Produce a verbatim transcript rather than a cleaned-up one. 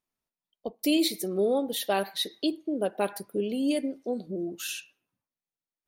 Op tiisdeitemoarn besoargje se iten by partikulieren oan hûs.